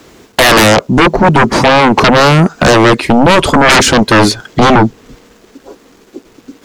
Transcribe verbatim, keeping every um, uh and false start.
Elle a beaucoup de points en commun avec une autre nouvelle chanteuse, Lilou.